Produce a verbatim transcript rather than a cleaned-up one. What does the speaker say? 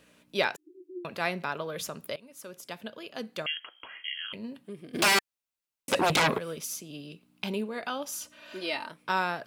Yeah, you don't die in battle or something. So it's definitely a dark mm-hmm. that we don't really see anywhere else. Yeah. Uh,